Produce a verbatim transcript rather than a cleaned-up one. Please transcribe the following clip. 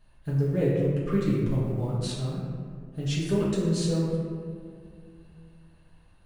and the red looked pretty upon the white snow, and she thought to herself,